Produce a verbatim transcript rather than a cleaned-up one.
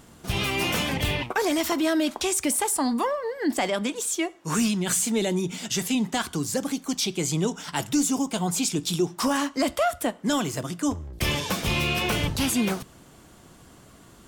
Oh là là, Fabien, mais qu'est-ce que ça sent bon! Mmh, ça a l'air délicieux. Oui, merci Mélanie. Je fais une tarte aux abricots de chez Casino à deux euros quarante-six le kilo. Quoi? La tarte? Non, les abricots. Casino.